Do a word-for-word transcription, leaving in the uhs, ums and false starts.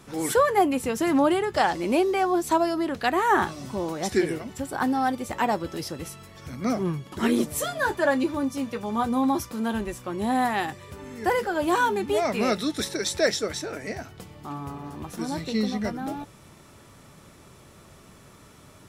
そうなんですよ。それ漏れるからね、年齢も差は読めるからこうやってる。そうそう、あのあれです、アラブと一緒です。あ、いつになったら日本人ってもうノーマスクになるんですかね。誰かがやめピって、まあまあずっとしたい人はしたらええやん。ああ、まあそうなっていくのかな。